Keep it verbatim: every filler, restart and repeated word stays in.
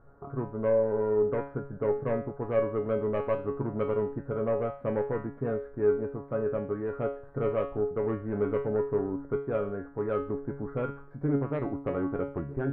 Trudno dotrzeć do frontu pożaru ze względu na bardzo trudne warunki terenowe. Samochody ciężkie nie są w stanie tam dojechać. Strażaków dowozimy za pomocą specjalnych pojazdów typu szerp. Przyczyny pożaru ustalają teraz policjanci.